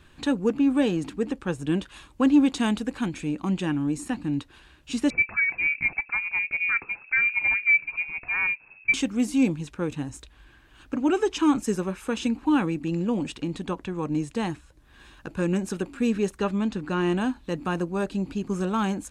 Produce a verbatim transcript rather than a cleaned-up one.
would be raised with the president when he returned to the country on January second. She said he should resume his protest. But what are the chances of a fresh inquiry being launched into Doctor Rodney's death? Opponents of the previous government of Guyana, led by the Working People's Alliance,